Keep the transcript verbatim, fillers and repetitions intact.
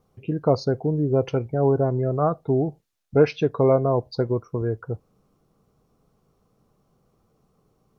Kilka sekund i zaczerniały ramiona, tułów, wreszcie kolana obcego człowieka.